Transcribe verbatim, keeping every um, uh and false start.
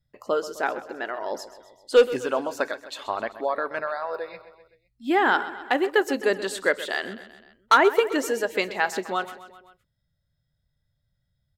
It closes out with the minerals. So if, is it almost like a tonic water minerality? Yeah, I think that's a good description. I think this is a fantastic one.